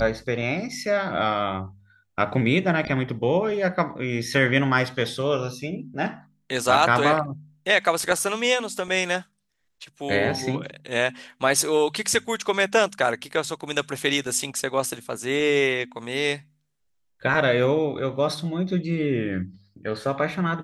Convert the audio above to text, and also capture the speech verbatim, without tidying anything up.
a experiência, a, a comida, né, que é muito boa, e, acaba- e servindo mais pessoas, assim, né? Exato, é. Acaba. É, acaba se gastando menos também, né? É, Tipo, sim. é. Mas o, o que que você curte comer tanto, cara? O que que é a sua comida preferida, assim, que você gosta de fazer, comer? Cara, eu, eu gosto muito de. Eu sou apaixonado